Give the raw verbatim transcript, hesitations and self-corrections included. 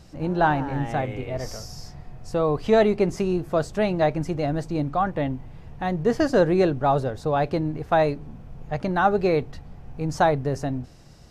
inline nice. inside the editor. So here you can see for string, I can see the M S D N content, and this is a real browser. So I can, if I, I can navigate inside this and